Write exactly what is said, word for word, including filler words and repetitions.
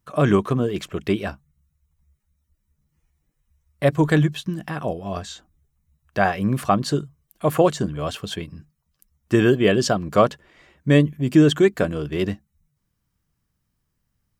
og lokummet eksploderer. Apokalypsen er over os. Der er ingen fremtid, og fortiden vil også forsvinde. Det ved vi alle sammen godt, men vi gider sgu ikke gøre noget ved det.